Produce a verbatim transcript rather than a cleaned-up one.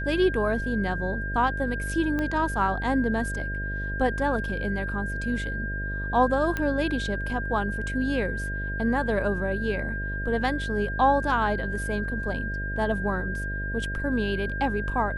Lady Dorothy Neville thought them exceedingly docile and domestic, but delicate in their constitution, although her ladyship kept one for two years, another over a year, but eventually all died of the same complaint, that of worms, which permeated every part